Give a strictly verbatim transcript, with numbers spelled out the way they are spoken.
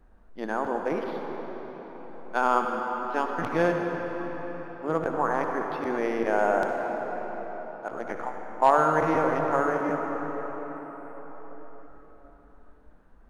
You know, a little bass. Um, sounds pretty good. A little bit more accurate to a, uh, like a car radio, in-car radio.